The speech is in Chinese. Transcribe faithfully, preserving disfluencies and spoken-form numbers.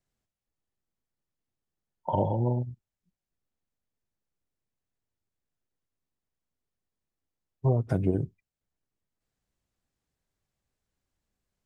哦，哇，感觉